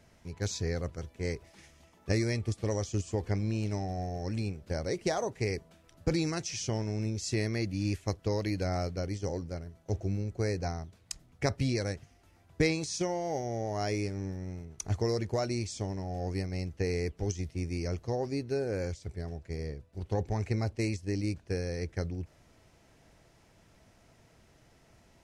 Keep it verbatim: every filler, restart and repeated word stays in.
domenica sera, perché la Juventus trova sul suo cammino l'Inter. È chiaro che prima ci sono un insieme di fattori da, da risolvere o comunque da capire. Penso ai, a coloro i quali sono ovviamente positivi al Covid. Eh, sappiamo che purtroppo anche Matthijs de Ligt è caduto